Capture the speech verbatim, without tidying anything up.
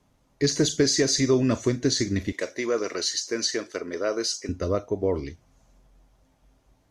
Esta especie ha sido una fuente significativa de resistencia a enfermedades en Tobacco Burley.